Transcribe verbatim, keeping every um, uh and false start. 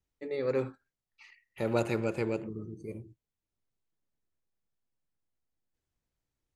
Ini, waduh, hebat, hebat, hebat berpikir.